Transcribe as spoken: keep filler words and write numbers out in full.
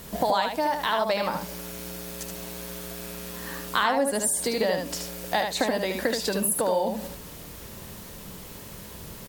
Opelika, Alabama. I was a student at Trinity Christian School.